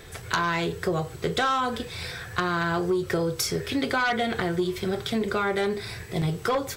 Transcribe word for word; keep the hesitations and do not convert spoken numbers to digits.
I go up with the dog. Uh, we go to kindergarten. I leave him at kindergarten. Then I go to